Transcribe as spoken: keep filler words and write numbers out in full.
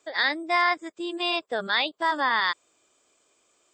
アンダーズティメートマイパワー